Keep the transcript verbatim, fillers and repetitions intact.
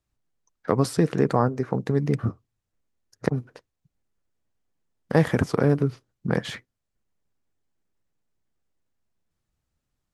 فبصيت لقيته عندي فقمت مديله. كمل. آخر سؤال. ماشي.